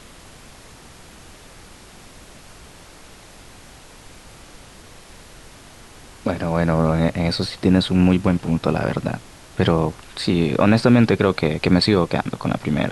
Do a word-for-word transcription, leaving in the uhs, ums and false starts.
Bueno, bueno, en en eso sí tienes un muy buen punto, la verdad. Pero sí, honestamente creo que, que me sigo quedando con la primera.